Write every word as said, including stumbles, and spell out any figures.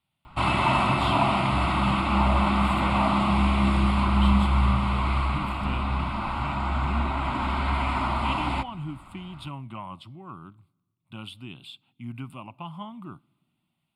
Anyone who feeds on God's word does this. You develop a hunger.